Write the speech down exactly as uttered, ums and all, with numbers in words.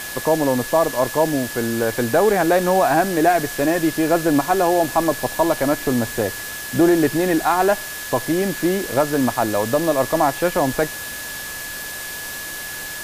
ارقامه لو نستعرض ارقامه في في الدوري هنلاقي ان هو اهم لاعب السنه دي في غزل المحله هو محمد فتح الله كماتشو المساك. دول الاثنين الاعلى تقييم في غزل المحله. قدامنا الارقام على الشاشه ومساك